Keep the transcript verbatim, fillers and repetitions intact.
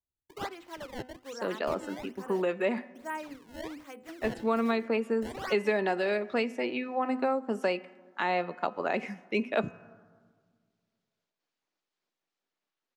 So jealous of people who live there. It's one of my places. Is there another place that you want to go? Because, like, I have a couple that I can think of.